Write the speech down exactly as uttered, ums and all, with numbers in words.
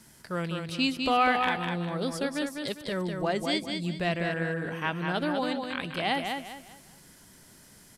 Macaroni and cheese bar at a memorial service. If there wasn't, you better have another one, I guess.